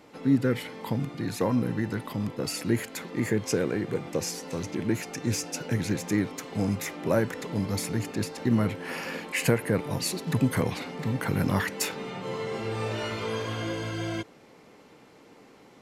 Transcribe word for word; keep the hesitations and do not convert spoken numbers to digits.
Wieder kommt die Sonne, wieder kommt das Licht. Ich erzähle eben, dass, dass die Licht ist, existiert und bleibt. Und das Licht ist immer stärker als dunkel, dunkle Nacht.